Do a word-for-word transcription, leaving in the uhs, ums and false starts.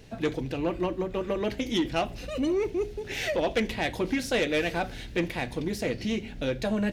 เดี๋ยวผมจะลดลดลดลดลดลดให้อีกครับบอกว่าเป็นแขกคนพิเศษเลยนะครับเป็นแขกคนพิเศษที่เออเจ้าหน้า